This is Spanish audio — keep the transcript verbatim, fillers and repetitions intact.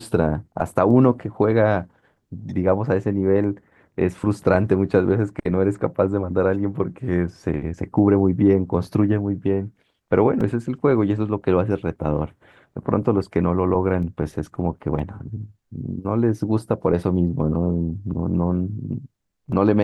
frustra. Hasta uno que juega, digamos, a ese nivel, es frustrante muchas veces que no eres capaz de mandar a alguien porque se, se cubre muy bien, construye muy bien. Pero bueno, ese es el juego y eso es lo que lo hace retador. De pronto los que no lo logran, pues es como que, bueno, no les gusta por eso mismo, no, no, no, no le